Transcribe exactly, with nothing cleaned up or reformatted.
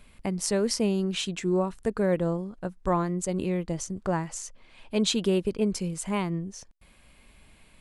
And so saying, she drew off the girdle of bronze and iridescent glass, and she gave it into his hands.